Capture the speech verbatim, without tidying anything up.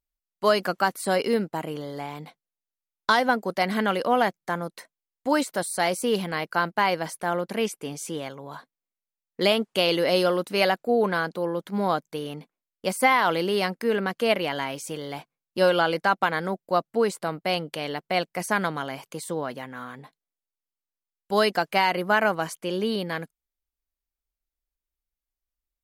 Poika katsoi ympärilleen. Aivan kuten hän oli olettanut, puistossa ei siihen aikaan päivästä ollut ristin sielua. Lenkkeily ei ollut vielä kuunaan tullut muotiin, ja sää oli liian kylmä kerjäläisille, joilla oli tapana nukkua puiston penkeillä pelkkä sanomalehti suojanaan. Poika kääri varovasti liinan